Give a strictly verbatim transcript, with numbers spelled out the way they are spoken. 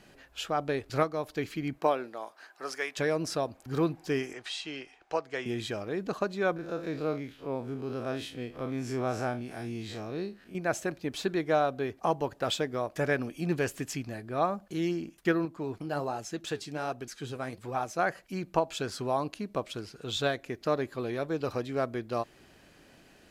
szłaby drogą w tej chwili polną, rozgraniczającą grunty wsi Podgaj Jeziory i dochodziłaby do tej drogi, którą wybudowaliśmy pomiędzy Łazami a Jeziory i następnie przebiegałaby obok naszego terenu inwestycyjnego i w kierunku na Łazy przecinałaby skrzyżowanie w Łazach i poprzez łąki, poprzez rzeki, tory kolejowe dochodziłaby do